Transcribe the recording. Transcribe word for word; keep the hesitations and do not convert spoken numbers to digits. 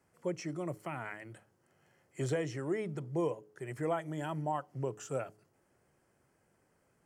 what you're going to find is as you read the book, and if you're like me, I mark books up.